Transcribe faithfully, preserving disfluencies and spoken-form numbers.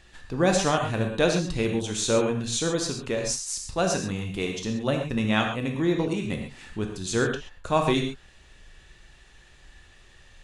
The restaurant had a dozen tables or so in the service of guests pleasantly engaged in lengthening out an agreeable evening, with dessert, coffee,